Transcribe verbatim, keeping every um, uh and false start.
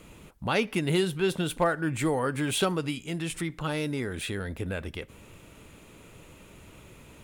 Mike and his business partner, George, are some of the industry pioneers here in Connecticut.